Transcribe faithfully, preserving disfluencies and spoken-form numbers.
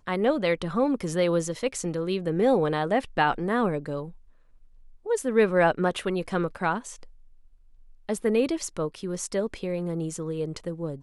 I know they're to home 'cause they was a-fixin' to leave the mill when I left 'bout an hour ago. Was the river up much when you come across?" As the native spoke, he was still peering uneasily into the woods.